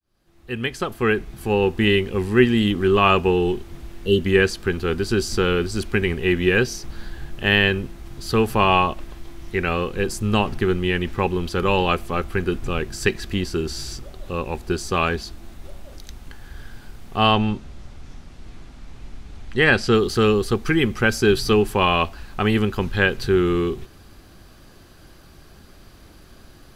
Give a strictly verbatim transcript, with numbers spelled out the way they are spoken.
It makes up for it for being a really reliable A B S printer. This is uh, this is printing in A B S, and so far, you know, it's not given me any problems at all. I've, I've printed like six pieces uh, of this size. Um, yeah, so so so pretty impressive so far. I mean, even compared to